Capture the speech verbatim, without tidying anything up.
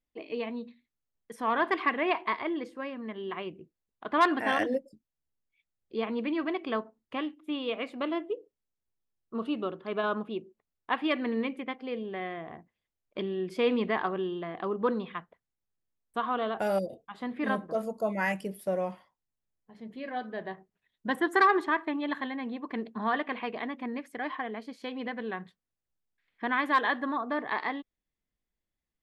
يعني السعرات الحراريه اقل شويه من العادي. طبعا بس اقل. يعني بيني وبينك لو كلتي عيش بلدي مفيد برضه، هيبقى مفيد افيد من ان انت تاكلي الشامي ده او او البني حتى، صح ولا لا؟ اه عشان في رده، متفقه معاكي بصراحه، عشان في الرده ده. بس بصراحه مش عارفه يعني ايه اللي خلاني اجيبه. كان هقول لك الحاجه، انا كان نفسي رايحه للعيش الشامي ده باللانشون، فانا عايزه على قد ما اقدر اقل